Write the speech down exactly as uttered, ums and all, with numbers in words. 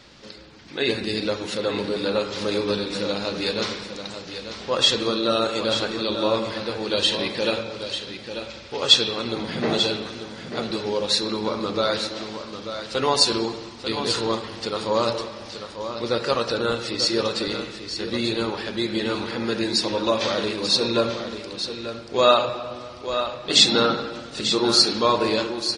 من يهده الله فلا مضل له ومن يضلل فلا هادي له وأشهد أن لا إله إلا الله وحده لا شريك له وأشهد أن محمدا عبده ورسوله. أما بعد، فنواصل أيها الإخوة والأخوات مذاكرتنا في سيرة نبينا وحبيبنا محمد صلى الله عليه وسلم، وعشنا في الدروس الماضية